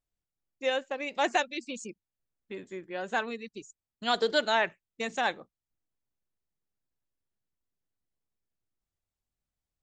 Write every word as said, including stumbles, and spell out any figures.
Sí, va a estar, va a estar difícil. Sí, sí, sí, va a estar muy difícil. No, tu turno, a ver, piensa algo.